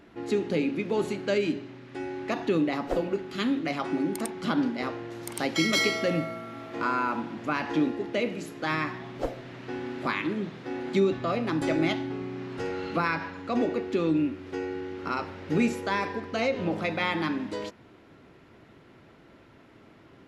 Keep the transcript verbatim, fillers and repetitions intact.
siêu thị Vivo City, các trường Đại học Tôn Đức Thắng, Đại học Nguyễn Tất Thành, Đại học Tài chính Marketing à, và trường quốc tế Vista khoảng chưa tới năm trăm mét. Và có một cái trường à, Vista quốc tế một hai ba nằm